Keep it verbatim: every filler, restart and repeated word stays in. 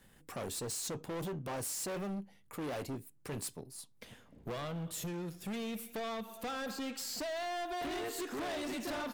process supported by seven creative principles. One, two, three, four, five, six, seven. It's a crazy top